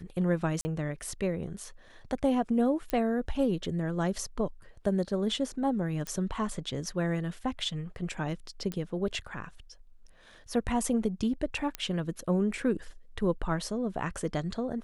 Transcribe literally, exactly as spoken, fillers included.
in revising their experience that they have no fairer page in their life's book than the delicious memory of some passages wherein affection contrived to give a witchcraft, surpassing the deep attraction of its own truth to a parcel of accidental and